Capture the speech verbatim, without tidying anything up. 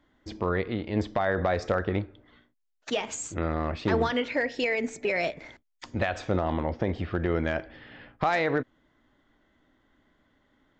Inspira- inspired by Starkitty? Yes. Oh, she I was... wanted her here in spirit. That's phenomenal. Thank you for doing that. Hi, everybody.